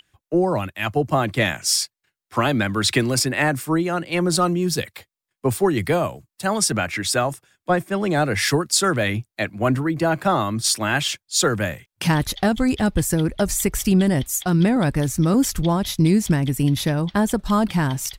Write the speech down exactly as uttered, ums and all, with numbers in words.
or on Apple Podcasts. Prime members can listen ad-free on Amazon Music. Before you go, tell us about yourself by filling out a short survey at Wondery.com slash survey. Catch every episode of sixty minutes, America's most watched news magazine show, as a podcast.